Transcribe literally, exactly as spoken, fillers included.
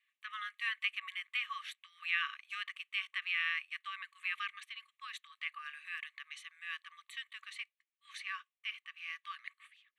tavallaan työn tekeminen tehostuu ja joitakin tehtäviä ja toimenkuvia varmasti niin kuin poistuu tekoälyn hyödyntämisen myötä, mutta syntyykö sitten uusia tehtäviä ja toimenkuvia?